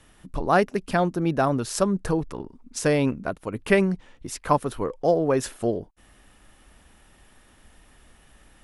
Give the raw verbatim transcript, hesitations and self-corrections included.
politely counted me down the sum total, saying that for the king his coffers were always full.